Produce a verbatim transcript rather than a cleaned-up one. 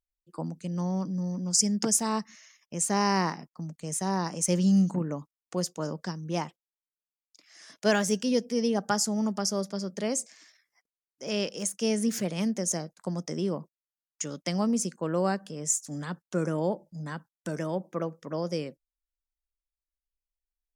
como que no, no, no siento esa, esa, como que esa, ese vínculo, pues puedo cambiar. Pero así que yo te diga paso uno, paso dos, paso tres, eh, es que es diferente, o sea, como te digo, yo tengo a mi psicóloga que es una pro, una pro, pro, pro de